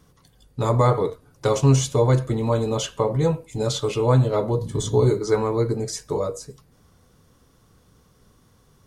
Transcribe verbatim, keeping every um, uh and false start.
Наоборот, должно существовать понимание наших проблем и нашего желания работать в условиях взаимовыгодных ситуаций.